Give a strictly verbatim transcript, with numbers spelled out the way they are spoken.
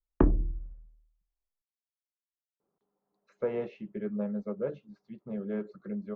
Стоящие перед нами задачи действительно являются грандиозными.